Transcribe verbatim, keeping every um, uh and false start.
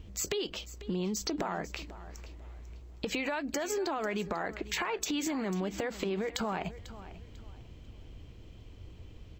Speak means to bark. If your dog doesn't already bark, try teasing them with their favorite toy.